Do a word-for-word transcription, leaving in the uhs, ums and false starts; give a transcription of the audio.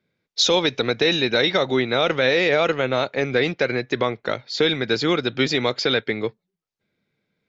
Soovitame tellida igakuine arve e-arvena enda internetipanka, sõlmides juurde püsimakselepingu.